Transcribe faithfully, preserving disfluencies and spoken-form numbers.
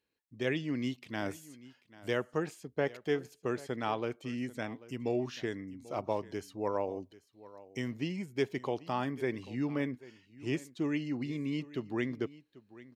their uniqueness, their perspectives, personalities, and emotions about this world. In these difficult times in human history, we need to bring the